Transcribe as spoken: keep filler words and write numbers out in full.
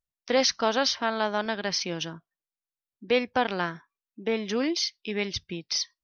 Tres coses fan la dona graciosa: bell parlar, bells ulls i bells pits.